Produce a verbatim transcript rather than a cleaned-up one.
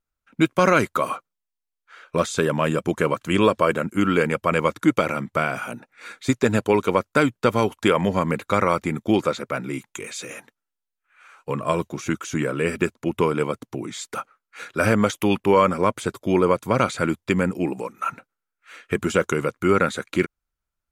Nyt paraikaa. Lasse ja Maija pukevat villapaidan ylleen ja panevat kypärän päähän. Sitten he polkevat täyttä vauhtia Muhammed Karaatin kultasepän liikkeeseen. On alkusyksy ja lehdet putoilevat puista. Lähemmäs tultuaan lapset kuulevat varashälyttimen ulvonnan. He pysäköivät pyöränsä kirkkoon.